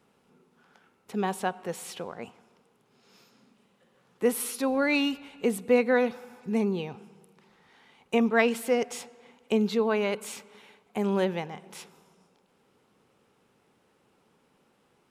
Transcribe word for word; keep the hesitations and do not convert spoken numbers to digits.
to mess up this story. This story is bigger than you. Embrace it, enjoy it, and live in it.